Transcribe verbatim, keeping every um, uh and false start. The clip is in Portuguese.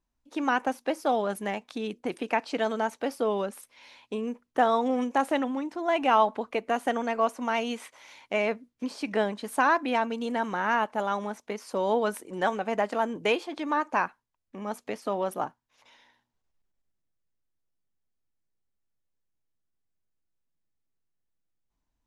Que mata as pessoas, né, que te fica atirando nas pessoas. Então, tá sendo muito legal, porque tá sendo um negócio mais, eh, instigante, sabe. A menina mata lá umas pessoas não, na verdade ela deixa de matar umas pessoas lá.